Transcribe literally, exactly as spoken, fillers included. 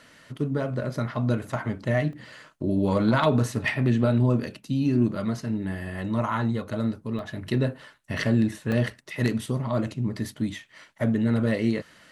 توت بقى ابدا مثلا احضر الفحم بتاعي واولعه، بس ما بحبش بقى ان هو يبقى كتير ويبقى مثلا آه، النار عاليه والكلام ده كله، عشان كده هيخلي الفراخ تتحرق بسرعه ولكن ما تستويش. بحب ان انا بقى ايه،